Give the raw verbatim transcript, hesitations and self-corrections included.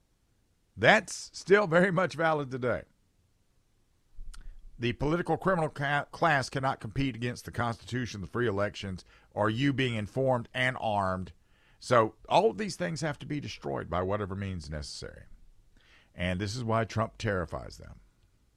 That's still very much valid today. The political criminal ca- class cannot compete against the Constitution, the free elections, or you being informed and armed. So all of these things have to be destroyed by whatever means necessary. And this is why Trump terrifies them.